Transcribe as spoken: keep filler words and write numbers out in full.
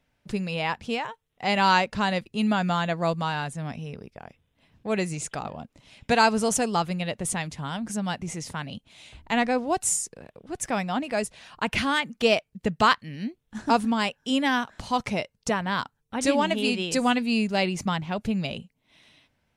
helping me out here. And I kind of, in my mind, I rolled my eyes and went, here we go. What does this guy want? But I was also loving it at the same time because I'm like, this is funny. And I go, what's what's going on? He goes, I can't get the button of my inner pocket done up. I do one of you this. Do one of you ladies mind helping me?